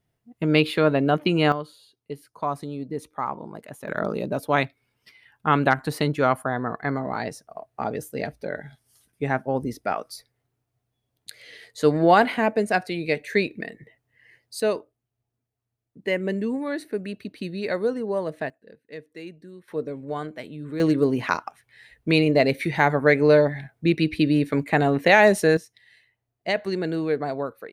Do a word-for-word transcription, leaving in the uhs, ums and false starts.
and make sure that nothing else is causing you this problem. Like I said earlier, that's why um, doctor sends you out for M R Is, obviously, after you have all these bouts. So what happens after you get treatment? So the maneuvers for B P P V are really well effective if they do for the one that you really, really have. Meaning that if you have a regular B P P V from canalithiasis, Epley maneuver might work for